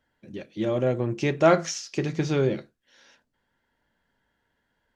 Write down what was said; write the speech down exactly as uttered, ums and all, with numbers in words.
Ya. ¿Y ahora con qué tags quieres que se vea?